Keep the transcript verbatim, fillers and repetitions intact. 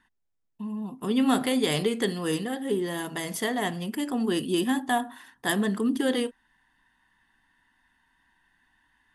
Ồ, ủa nhưng mà cái dạng đi tình nguyện đó thì là bạn sẽ làm những cái công việc gì hết ta? Tại mình cũng chưa đi.